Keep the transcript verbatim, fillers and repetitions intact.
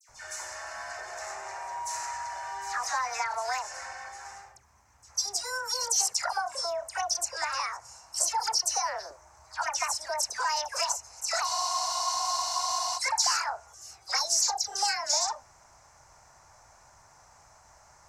I'll find it out my way. Did you really just come over here and break into my house? Is that what you're telling me? Oh my gosh, you're going to quiet Chris. Look out! Why are you shaking now, man?